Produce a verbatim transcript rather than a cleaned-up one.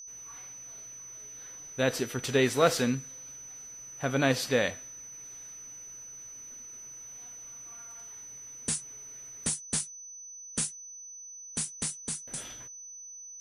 That's it for today's lesson. Have a nice day.